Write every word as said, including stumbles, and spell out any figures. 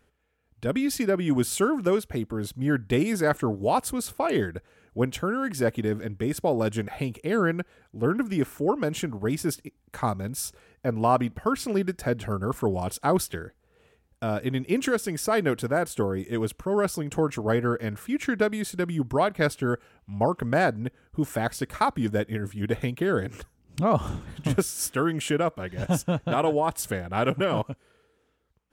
W C W was served those papers mere days after Watts was fired, when Turner executive and baseball legend Hank Aaron learned of the aforementioned racist comments and lobbied personally to Ted Turner for Watts' ouster. Uh, in an interesting side note to that story, it was Pro Wrestling Torch writer and future W C W broadcaster Mark Madden who faxed a copy of that interview to Hank Aaron. Oh. Just stirring shit up, I guess. Not a Watts fan. I don't know.